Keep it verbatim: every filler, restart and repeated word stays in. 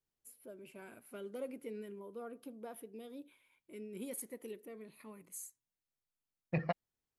فمش ع... فلدرجة ان الموضوع ركب بقى في دماغي ان هي الستات اللي بتعمل الحوادث.